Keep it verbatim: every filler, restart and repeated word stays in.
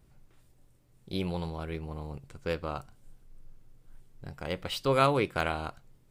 いいものも悪いものも、例えばなんかやっぱ人が多いから